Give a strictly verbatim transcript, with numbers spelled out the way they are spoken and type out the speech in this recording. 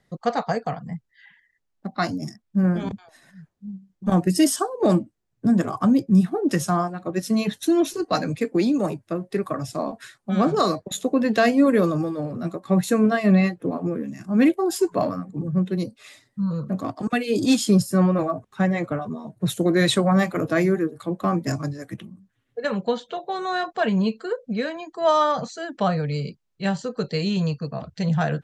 物価高いからね。高いね。ううん。ん。まあ別にサーモン、なんだろう、アメ、日本ってさ、なんか別に普通のスーパーでも結構いいもんいっぱい売ってるからさ、うん。わざわざコストコで大容量のものをなんか買う必要もないよね、とは思うよね。アメリカのスーパーはなんかもう本当に、うん。なんかあんまりいい品質のものが買えないから、まあコストコでしょうがないから大容量で買うか、みたいな感じだけど。でもコストコのやっぱり肉牛肉はスーパーより安くていい肉が手に入る